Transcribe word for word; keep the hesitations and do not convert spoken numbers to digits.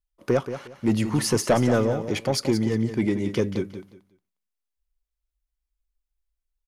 perd, mais du coup ça se termine avant et je pense que Miami peut gagner quatre deux.